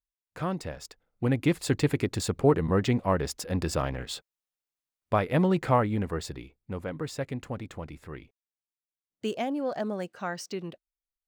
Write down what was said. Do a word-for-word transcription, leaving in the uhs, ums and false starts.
Contest: Win a gift certificate to support emerging artists and designers. By Emily Carr University, November second, twenty twenty-three. The annual Emily Carr Student